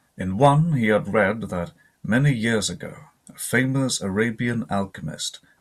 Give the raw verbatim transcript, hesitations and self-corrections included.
In one he had read that, many years ago, a famous Arabian alchemist